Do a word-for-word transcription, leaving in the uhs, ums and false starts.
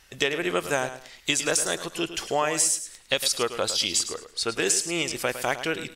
derivative of that is less than or equal to twice f squared plus g squared. So this means if I factor it